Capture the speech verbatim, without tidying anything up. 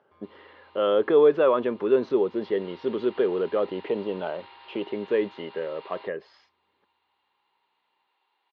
呃，各位在完全不认识我之前，你是不是被我的标题骗进来去听这一集的 podcast？